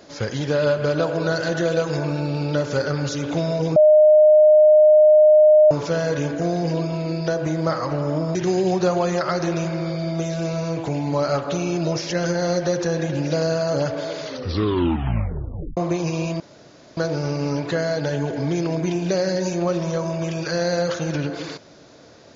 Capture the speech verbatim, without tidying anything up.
فإذا بلغن أجلهن فأمسكوهن فارقوهن بمعروف حدود وعدل منكم وأقيموا الشهادة لله به من كان يؤمن بالله واليوم الآخر